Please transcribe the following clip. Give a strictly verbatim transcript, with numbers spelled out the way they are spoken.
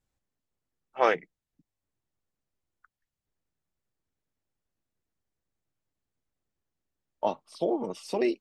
はい。あ、そうなんです。それ、